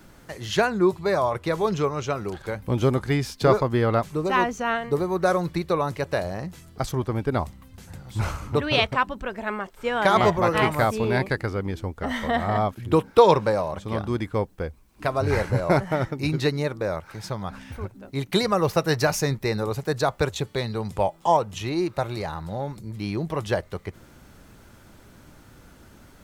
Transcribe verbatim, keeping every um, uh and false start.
Jean-Luc Beorchia. Buongiorno Jean-Luc. Buongiorno Chris, ciao Dove, Fabiola. Dovevo, ciao Jean. Dovevo dare un titolo anche a te? Eh? Assolutamente no. Lui è capo programmazione. Capo ma, programmazione. Ma che capo? Sì. Neanche a casa mia sono un capo. Ah, Dottor Beorchia. Sono due di coppe. Cavalier Beorchia, Ingegner Beorchia, insomma, il clima lo state già sentendo, lo state già percependo un po'. Oggi parliamo di un progetto che